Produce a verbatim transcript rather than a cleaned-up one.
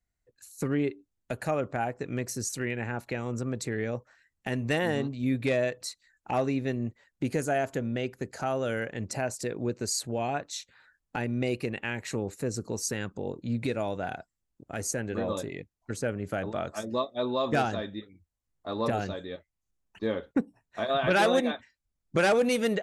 three a color pack that mixes three and a half gallons of material, and then mm-hmm. you get. I'll even because I have to make the color and test it with the swatch. I make an actual physical sample. You get all that. I send it really? all to you for seventy-five I, bucks. I love. I love Done. this idea. I love Done. this idea, dude. I, I but I wouldn't. Like I, but I wouldn't even.